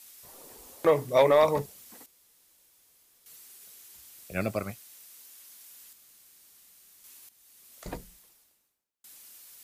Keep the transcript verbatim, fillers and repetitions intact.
No, va uno abajo. Viene uno por mí.